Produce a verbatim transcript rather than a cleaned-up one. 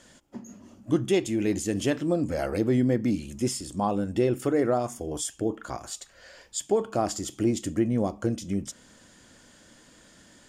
Good day to you, ladies and gentlemen, wherever you may be. This is Marlon Dale Ferreira for Sportcast. Sportcast is pleased to bring you our continued